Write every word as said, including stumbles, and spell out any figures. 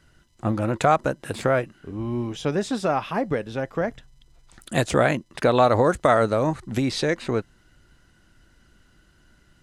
I'm going to top it. That's right. Ooh, so this is a hybrid. Is that correct? That's right. It's got a lot of horsepower, though. V six with